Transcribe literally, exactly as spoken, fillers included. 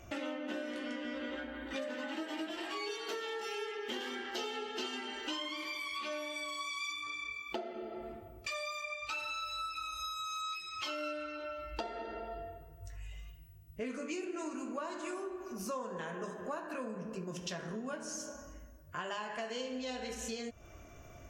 El gobierno uruguayo dona los cuatro últimos charrúas a la Academia de Ciencias.